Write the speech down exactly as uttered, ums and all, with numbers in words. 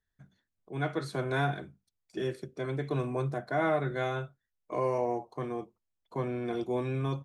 Una persona que efectivamente con un montacarga o con, o- con algún